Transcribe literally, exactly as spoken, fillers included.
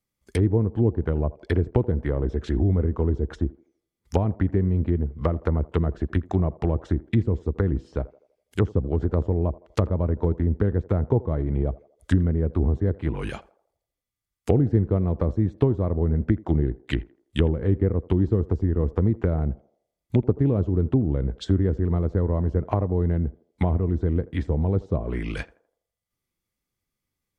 Ei voinut luokitella edes potentiaaliseksi huumerikolliseksi, vaan pitemminkin välttämättömäksi pikkunappulaksi isossa pelissä, jossa vuositasolla takavarikoitiin pelkästään kokaiinia kymmeniä tuhansia kiloja. Poliisin kannalta siis toisarvoinen pikkunilkki, jolle ei kerrottu isoista siirroista mitään, mutta tilaisuuden tullen syrjäsilmällä seuraamisen arvoinen mahdolliselle isommalle saaliille.